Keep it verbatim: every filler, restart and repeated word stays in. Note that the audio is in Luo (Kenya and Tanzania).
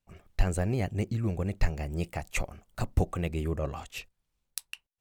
Tanzania ne iluongo ni Tanganyika chon kapok ne giyudo loch.